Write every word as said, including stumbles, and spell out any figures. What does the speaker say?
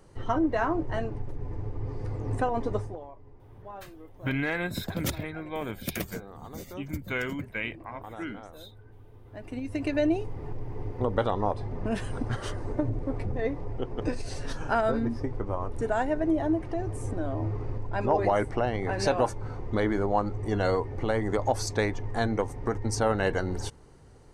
hung down and fell onto the floor while we were playing. Bananas contain a lot of sugar, even though they are fruits. And can you think of any? No, better not. Okay. um, Let me think about. Did I have any anecdotes? No. I'm not always, while playing, except of maybe the one, you know, playing the offstage end of Britain Serenade and